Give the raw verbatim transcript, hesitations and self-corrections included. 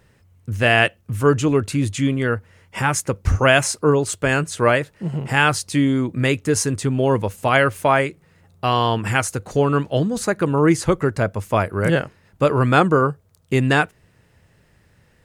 that Virgil Ortiz Junior has to press Errol Spence, right? Mm-hmm. Has to make this into more of a firefight, um, has to corner him, almost like a Maurice Hooker type of fight, right? Yeah. But remember, in that